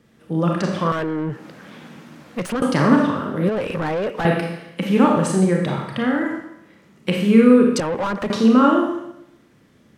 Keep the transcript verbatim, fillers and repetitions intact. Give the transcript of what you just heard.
looked upon, it's looked down upon, really, right? Like, if you don't listen to your doctor, if you don't want the chemo,